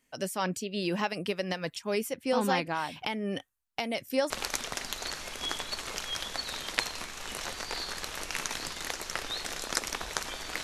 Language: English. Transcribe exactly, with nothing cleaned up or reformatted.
this on T V. You haven't given them a choice, it feels like. Oh, my like. God. And, and it feels...